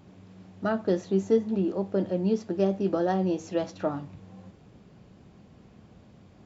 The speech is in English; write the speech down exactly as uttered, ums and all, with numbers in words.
Marcus recently opened a new Spaghetti Bolognese restaurant